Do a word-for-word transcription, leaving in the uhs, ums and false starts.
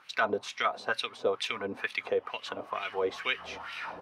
standard Strat setup, so two hundred fifty K pots and a five way switch.